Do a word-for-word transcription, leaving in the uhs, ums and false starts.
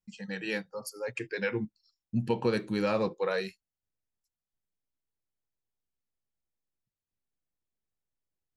ingeniería, entonces hay que tener un, un poco de cuidado por ahí.